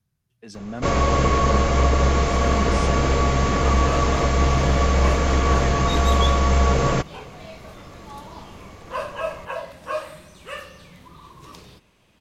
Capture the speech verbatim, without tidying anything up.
is a member